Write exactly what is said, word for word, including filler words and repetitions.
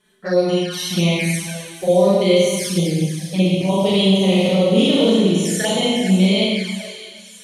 early chance for this team in the opening. So I believe it was the seventh minute